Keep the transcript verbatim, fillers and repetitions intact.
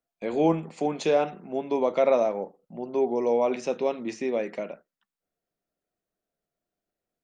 Egun, funtsean, mundu bakarra dago, mundu globalizatuan bizi baikara.